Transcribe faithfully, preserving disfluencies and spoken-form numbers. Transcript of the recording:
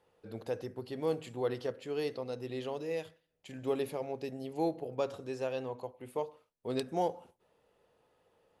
Donc, tu as tes Pokémon, tu dois les capturer, tu en as des légendaires, tu dois les faire monter de niveau pour battre des arènes encore plus fortes. Honnêtement,